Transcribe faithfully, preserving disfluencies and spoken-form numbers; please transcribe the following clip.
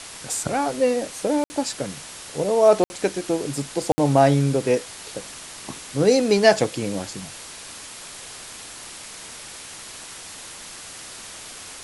それはね、それは確かに。俺はどっちかというとずっとそのマインドで無意味な貯金はしない。